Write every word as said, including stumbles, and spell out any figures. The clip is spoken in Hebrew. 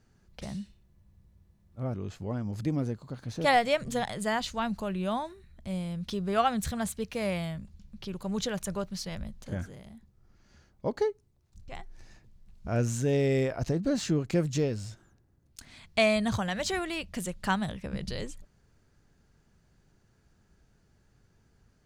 כן. אבל לא, שבועיים, עובדים על זה כל כך קשה. כן, זה, זה היה שבועיים כל יום, כי ביורם הם צריכים להספיק כאילו כמות של הצגות מסוימת. כן. אז... אוקיי. כן. אז uh, את היית באיזשהו הרכב ג'אז. Uh, נכון, האמת שהיו לי כזה כמה הרכבי ג'אז.